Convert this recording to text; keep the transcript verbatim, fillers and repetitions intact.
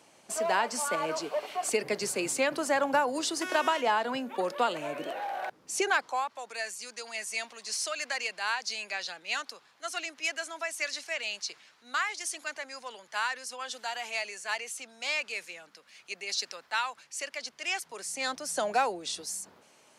Cidade sede. Cerca de seiscentos eram gaúchos e trabalharam em Porto Alegre. Se na Copa o Brasil deu um exemplo de solidariedade e engajamento, nas Olimpíadas não vai ser diferente. Mais de cinquenta mil voluntários vão ajudar a realizar esse mega evento. E deste total, cerca de três por cento são gaúchos.